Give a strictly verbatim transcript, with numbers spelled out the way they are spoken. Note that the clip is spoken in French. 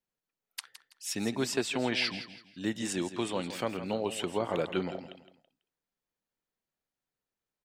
Ces négociations échouent, l'Élysée opposant une fin de non-recevoir à la demande.